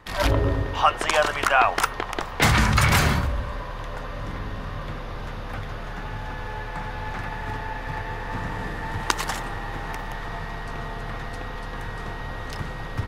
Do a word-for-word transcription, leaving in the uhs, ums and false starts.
Hunt the enemy down.